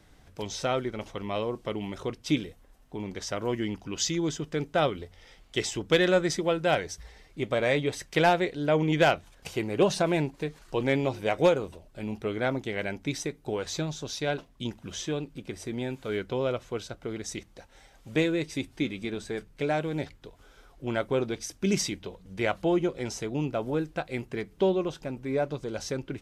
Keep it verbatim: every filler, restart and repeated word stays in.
responsable y transformador para un mejor Chile, con un desarrollo inclusivo y sustentable, que supere las desigualdades, y para ello es clave la unidad, generosamente ponernos de acuerdo en un programa que garantice cohesión social, inclusión y crecimiento de todas las fuerzas progresistas. Debe existir, y quiero ser claro en esto, un acuerdo explícito de apoyo en segunda vuelta entre todos los candidatos de la centro